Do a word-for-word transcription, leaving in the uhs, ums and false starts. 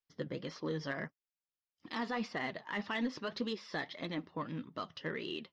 The Biggest Loser. As I said, I find this book to be such an important book to read.